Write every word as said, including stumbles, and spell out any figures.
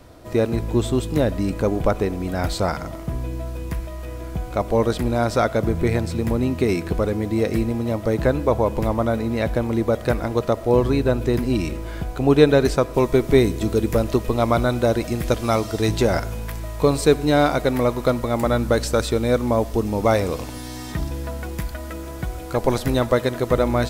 khususnya di Kabupaten Minahasa. Kapolres Minahasa A K B P Hensley Moningkey kepada media ini menyampaikan bahwa pengamanan ini akan melibatkan anggota Polri dan T N I. Kemudian dari Satpol P P juga dibantu pengamanan dari internal gereja. Konsepnya akan melakukan pengamanan baik stasioner maupun mobile. Kapolres menyampaikan kepada masyarakat